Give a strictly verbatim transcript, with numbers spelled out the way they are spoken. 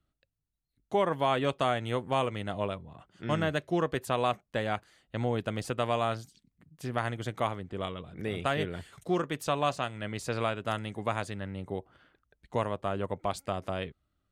korvaa jotain jo valmiina olevaa. Mm. On näitä kurpitsalatteja ja muita, missä tavallaan siis vähän niin kuin sen kahvin tilalle laitetaan. Niin, tai kyllä. Kurpitsa lasagne, missä se laitetaan niin kuin vähän sinne, niin kuin korvataan joko pastaa tai